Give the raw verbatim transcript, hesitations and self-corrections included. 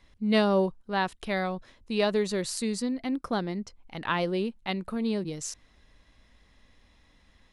"No," laughed Carol. "The others are Susan and Clement and Eily and Cornelius."